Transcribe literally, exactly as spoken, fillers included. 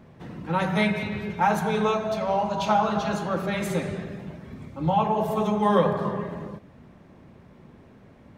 And I think as we look to all the challenges we're facing, a model for the world